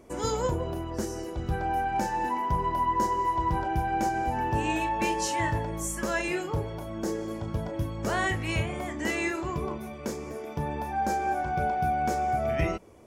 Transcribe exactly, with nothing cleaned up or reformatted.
И печаль свою поведаю.